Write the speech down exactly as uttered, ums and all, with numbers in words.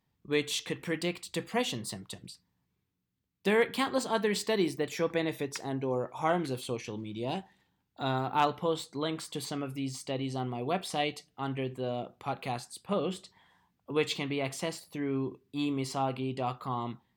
which could predict depression symptoms. There are countless other studies that show benefits and or harms of social media. Uh, I'll post links to some of these studies on my website under the podcast's post, which can be accessed through emisagi.com